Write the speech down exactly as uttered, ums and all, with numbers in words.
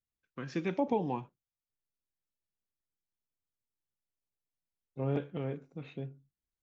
Ouais, c'était pas pour moi. Ouais, ouais, tout à fait.